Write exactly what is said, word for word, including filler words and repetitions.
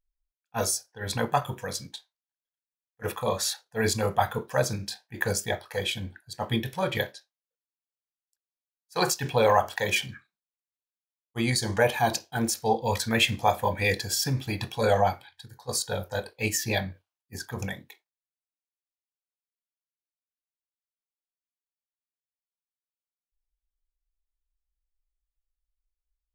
as there is no backup present. But of course, there is no backup present because the application has not been deployed yet. So let's deploy our application. We're using Red Hat Ansible Automation Platform here to simply deploy our app to the cluster that A C M is governing.